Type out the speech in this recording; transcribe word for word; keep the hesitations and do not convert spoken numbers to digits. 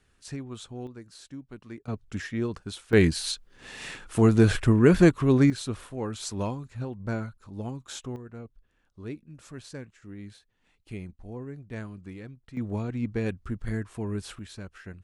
He was holding stupidly up to shield his face. For this terrific release of force, long held back, long stored up, latent for centuries, came pouring down the empty wadi bed prepared for its reception.